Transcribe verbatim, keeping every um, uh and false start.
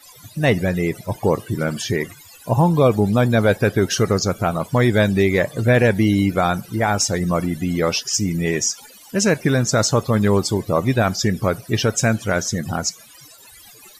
negyven év a korkülönbség. A Hangalbum Nagy Nevetetők sorozatának mai vendége Verebélyi Iván, Jászai Mari díjas színész. ezerkilencszázhatvannyolc óta a Vidám Színpad és a Centrál Színház